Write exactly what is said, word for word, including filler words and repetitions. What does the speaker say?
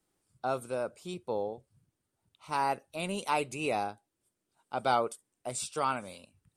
of the people had any idea about astronomy.